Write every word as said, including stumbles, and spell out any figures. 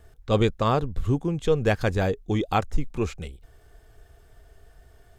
তবে তাঁর ভ্রূকূঞ্চন দেখা যায় ওই আর্থিক প্রশ্নেই